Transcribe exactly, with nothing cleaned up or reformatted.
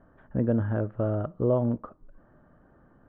We're going to have a long